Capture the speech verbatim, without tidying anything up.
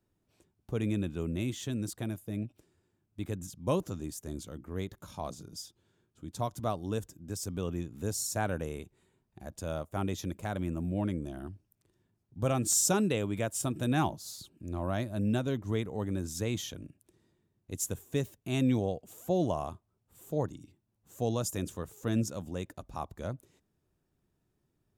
putting in a donation, this kind of thing, because both of these things are great causes. So we talked about Lift Disability this Saturday at uh, Foundation Academy in the morning there. But on Sunday, we got something else, all right? Another great organization. It's the fifth annual F O L A forty. F O L A stands for Friends of Lake Apopka.